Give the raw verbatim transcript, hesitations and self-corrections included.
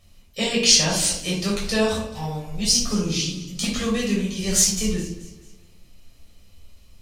Eric Schaff est docteur en musicologie, diplômé de l'université de